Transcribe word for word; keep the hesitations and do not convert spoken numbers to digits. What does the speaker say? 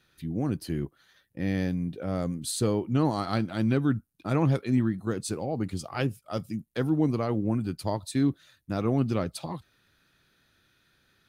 if you wanted to. And um, so, no, I, I never, I don't have any regrets at all, because I, I think everyone that I wanted to talk to, not only did I talk